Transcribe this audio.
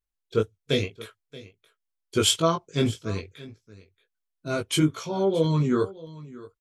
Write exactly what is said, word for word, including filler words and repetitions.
to think, to stop and think, uh, to call on your